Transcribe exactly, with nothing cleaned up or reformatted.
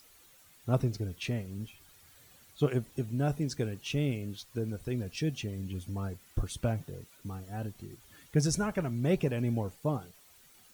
Nothing's going to change. So if, if nothing's going to change, then the thing that should change is my perspective, my attitude. Because it's not going to make it any more fun.